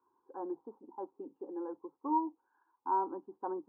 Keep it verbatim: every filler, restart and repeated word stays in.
an assistant head teacher in the local school, um, and she's coming